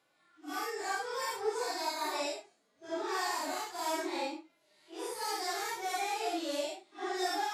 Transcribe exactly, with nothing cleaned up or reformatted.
मन रब में पूछा जाता है तुम्हारा रब कौन है? इसका जवाब देने के लिए हम लोग